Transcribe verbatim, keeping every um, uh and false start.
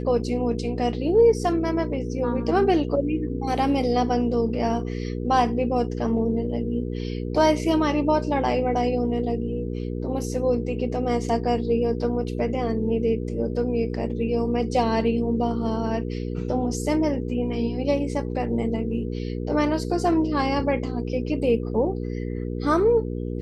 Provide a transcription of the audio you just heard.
Coaching वोचिंग कर रही हूँ, इस सब में मैं बिजी हो गई, तो मैं हाँ। बिल्कुल ही, हमारा मिलना बंद हो गया, बात भी बहुत कम होने लगी। तो ऐसी हमारी बहुत लड़ाई वड़ाई होने लगी। तो मुझसे बोलती कि तुम ऐसा कर रही हो, तुम मुझ पे ध्यान नहीं देती हो, तुम ये कर रही हो, मैं जा रही हूँ बाहर तो मुझसे मिलती नहीं हो, यही सब करने लगी। तो मैंने उसको समझाया बैठा के कि देखो, हम